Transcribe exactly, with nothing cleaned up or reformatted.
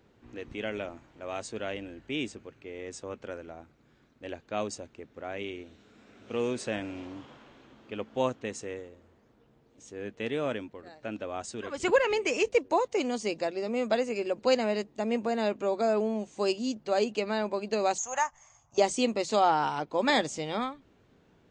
de tirar la, la basura ahí en el piso, porque es otra de, la, de las causas que por ahí producen que los postes se, se deterioren por claro. tanta basura. No, seguramente este poste, no sé, Carlito, a mí me parece que lo pueden haber, también pueden haber provocado algún fueguito ahí, quemar un poquito de basura y así empezó a comerse, ¿no?